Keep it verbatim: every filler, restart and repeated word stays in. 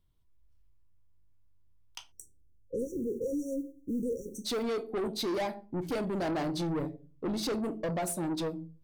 onye ndị ọchịchị onye kwuo uche ya nke mbụ na Naịjirịa, Olusegun Obasanjo.